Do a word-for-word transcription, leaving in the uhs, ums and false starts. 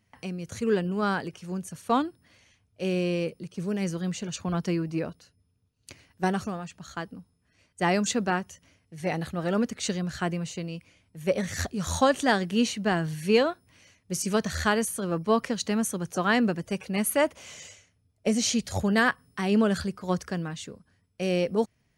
הם יתחילו לנוע לכיוון צפון, לכיוון האזורים של השכונות היהודיות. ואנחנו ממש פחדנו. זה היה יום שבת, ואנחנו הרי לא מתקשרים אחד עם השני, ויכולת להרגיש באוויר, בסביבות אחת עשרה בבוקר, שתים עשרה בצהריים, בבתי כנסת, איזושהי תכונה, האם הולך לקרות כאן משהו. ברוך